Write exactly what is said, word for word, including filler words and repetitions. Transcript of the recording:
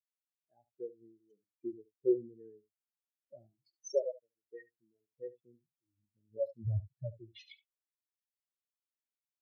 after we do the preliminary um, setup of the day for meditation, and then welcome back to Peppy.